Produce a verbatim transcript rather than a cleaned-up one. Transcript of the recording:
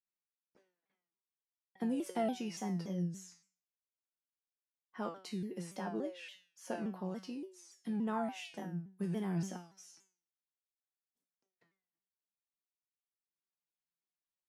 And these energy centers help to establish certain qualities and nourish them within ourselves.